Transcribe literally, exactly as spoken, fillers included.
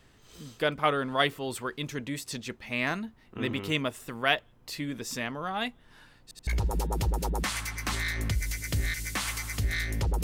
gunpowder and rifles were introduced to Japan, and mm-hmm. they became a threat to the samurai.